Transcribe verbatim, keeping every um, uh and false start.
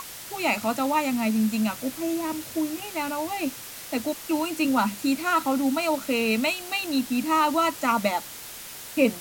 ผู้ใหญ่เขาจะว่ายังไงจริง ๆ อะ กูพยายามคุยให้แล้วนะเว้ย แต่กูไม่รู้จริง ๆ ว่ะ ทีท่าเขาดูไม่โอเค ไม่ ไม่มีทีท่าว่าจะแบบ เห็น